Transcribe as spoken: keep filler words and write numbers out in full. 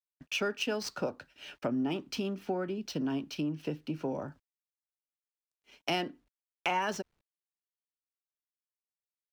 Churchill's cook from nineteen forty to nineteen fifty-four. And as